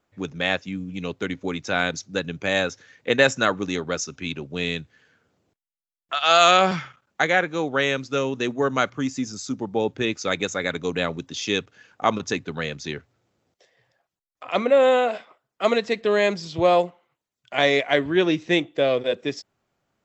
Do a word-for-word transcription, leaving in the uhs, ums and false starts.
with Matthew, you know, thirty, forty times, letting him pass. And that's not really a recipe to win. Uh, I got to go Rams, though. They were my preseason Super Bowl pick, so I guess I got to go down with the ship. I'm going to take the Rams here. I'm going to I'm gonna take the Rams as well. I, I really think, though, that this